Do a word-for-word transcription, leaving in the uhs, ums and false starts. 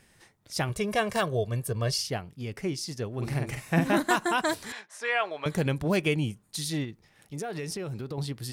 想听看看我们怎么想，也可以试着问看看虽然我们可能不会给你，就是你知道人生有很多东西不是